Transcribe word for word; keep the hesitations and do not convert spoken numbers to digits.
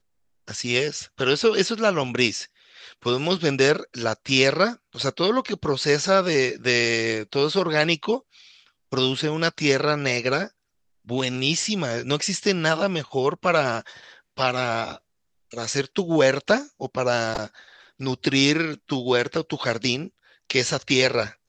Así es, pero eso, eso es la lombriz. Podemos vender la tierra, o sea, todo lo que procesa de, de todo eso orgánico produce una tierra negra buenísima. No existe nada mejor para, para, para hacer tu huerta o para nutrir tu huerta o tu jardín que esa tierra.